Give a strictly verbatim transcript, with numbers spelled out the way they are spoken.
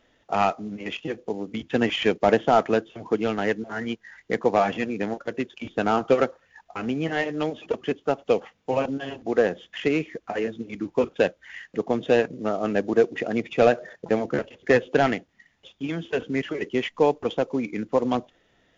A ještě po více než padesát let jsem chodil na jednání jako vážený demokratický senátor a nyní najednou si to představte, v poledne bude střih a je z něj důchodce. Dokonce nebude už ani v čele demokratické strany. S tím se směšuje těžko, prosakují informace